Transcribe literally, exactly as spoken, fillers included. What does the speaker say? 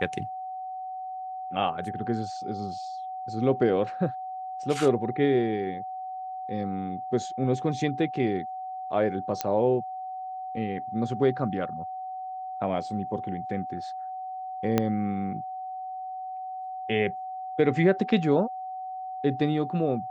ti. Ah, yo creo que eso es, eso es, eso es lo peor. Es lo peor porque em, pues uno es consciente que, a ver, el pasado eh, no se puede cambiar, ¿no? Jamás, ni porque lo intentes. Em, eh, pero fíjate que yo he tenido como